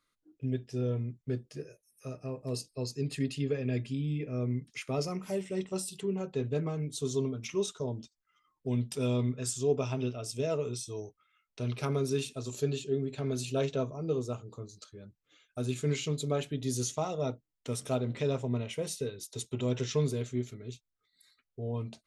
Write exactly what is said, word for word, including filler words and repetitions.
mit, ähm, mit äh, aus, aus intuitiver Energie, ähm, Sparsamkeit vielleicht was zu tun hat. Denn wenn man zu so einem Entschluss kommt und ähm, es so behandelt, als wäre es so, dann kann man sich, also finde ich, irgendwie kann man sich leichter auf andere Sachen konzentrieren. Also ich finde schon zum Beispiel dieses Fahrrad, das gerade im Keller von meiner Schwester ist, das bedeutet schon sehr viel für mich. Und